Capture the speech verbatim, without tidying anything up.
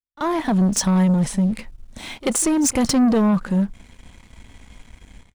I haven't time, I think. It seems getting darker.